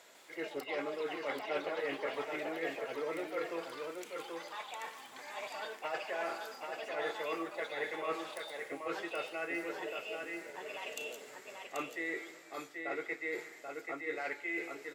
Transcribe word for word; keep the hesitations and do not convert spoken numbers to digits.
che स्वर्गीय आनंदरावजी पाटील यांच्या वतीने यांचे अभिवादन करतो अभिवादन करतो आजच्या आजच्या श्रवणूरच्या कार्यक्रमाच्या कार्यक्रम उपस्थित असणारे उपस्थित असणारे आमचे आमचे तालुक्याचे तालुक्याचे लाडके आमचे